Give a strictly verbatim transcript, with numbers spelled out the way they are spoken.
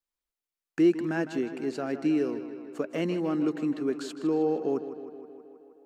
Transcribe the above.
Big Magic is ideal for anyone looking to explore or